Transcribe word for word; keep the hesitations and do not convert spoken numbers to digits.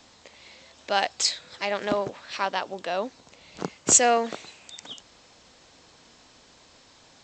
but I don't know how that will go. So